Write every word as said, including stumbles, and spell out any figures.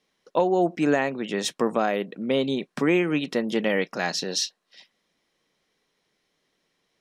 O O P languages provide many pre-written generic classes.